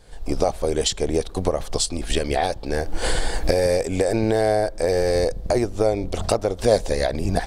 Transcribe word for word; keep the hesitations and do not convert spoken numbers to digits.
إضافة إلى إشكاليات كبرى في تصنيف جامعاتنا، لأن أيضا بالقدر ذاته يعني نحن